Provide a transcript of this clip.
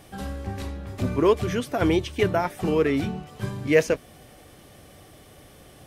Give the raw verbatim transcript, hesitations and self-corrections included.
O broto justamente que ia dar a flor aí. E essa